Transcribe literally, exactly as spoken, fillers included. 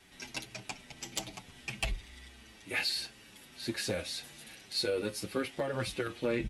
Yes, success. So that's the first part of our stir plate.